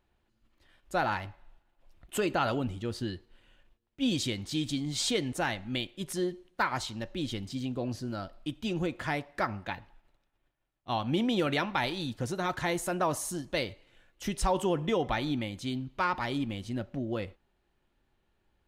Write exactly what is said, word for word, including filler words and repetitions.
再来，最大的问题就是避险基金现在每一支大型的避险基金公司呢，一定会开杠杆。哦，明明有两百亿，可是他开三到四倍去操作六百亿美金、八百亿美金的部位。